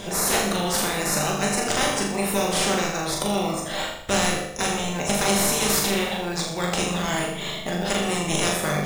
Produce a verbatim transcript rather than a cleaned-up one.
set goals for yourself, and sometimes we fall short of those goals. But I mean, if I see a student who is working hard and putting in the effort,